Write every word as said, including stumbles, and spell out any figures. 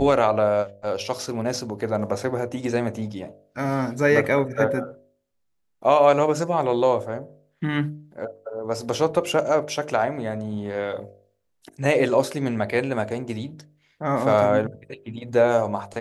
بدور على الشخص المناسب وكده، انا بسيبها تيجي زي ما تيجي يعني. اه زيك بس قوي في الحتة دي. اه اه اللي هو بسيبها على الله، فاهم. مم. آه، بس بشطب شقة بشكل عام يعني. آه، ناقل اصلي من مكان لمكان جديد. اه اه تمام. فالمكان الجديد ده محتاج